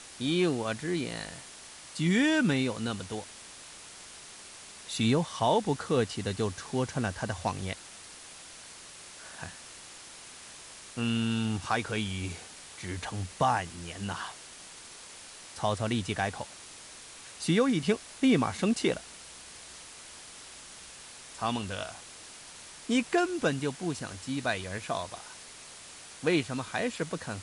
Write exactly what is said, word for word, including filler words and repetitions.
依我之言，绝没有那么多。许攸毫不客气的就戳穿了他的谎言。嗯，还可以支撑半年呐。曹操立即改口。许攸一听，立马生气了。曹孟德，你根本就不想击败袁绍吧？为什么还是不肯